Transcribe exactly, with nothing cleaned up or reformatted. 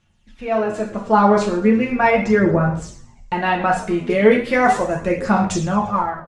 feel as if the flowers were really my dear ones, and I must be very careful that they come to no harm.